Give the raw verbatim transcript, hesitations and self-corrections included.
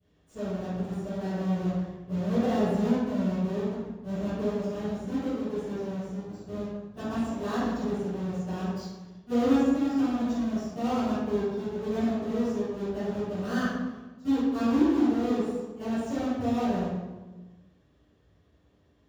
São dados da galera no Brasil, também, nós já temos mais de cento e oitenta e seis municípios com capacidade de receber o resgate. E aí nós temos somente uma escola que o governo trouxe, que eu quero retomar, que a um vez ela se opera